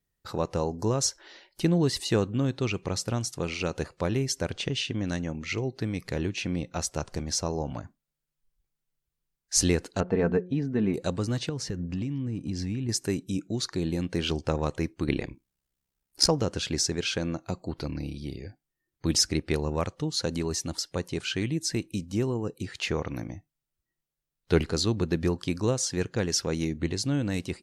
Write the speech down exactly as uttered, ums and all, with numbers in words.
Хватал глаз, тянулось все одно и то же пространство сжатых полей с торчащими на нем желтыми колючими остатками соломы. След отряда издали обозначался длинной, извилистой и узкой лентой желтоватой пыли. Солдаты шли совершенно окутанные ею. Пыль скрипела во рту, садилась на вспотевшие лица и делала их черными. Только зубы да белки глаз сверкали своей белизною на этих